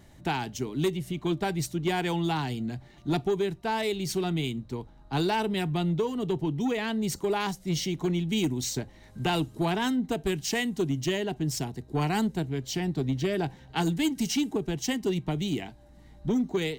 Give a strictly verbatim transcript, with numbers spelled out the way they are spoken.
le difficoltà di studiare online, la povertà e l'isolamento, allarme e abbandono dopo due anni scolastici con il virus, dal quaranta per cento di Gela, pensate, quaranta per cento di Gela al venticinque per cento di Pavia. Dunque